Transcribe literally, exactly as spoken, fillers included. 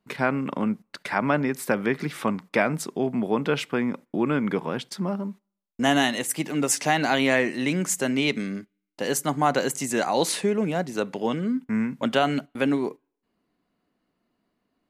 kann. Und kann man jetzt da wirklich von ganz oben runterspringen, ohne ein Geräusch zu machen? Nein, nein, es geht um das kleine Areal links daneben. Da ist nochmal, da ist diese Aushöhlung, ja, dieser Brunnen. Mhm. Und dann, wenn du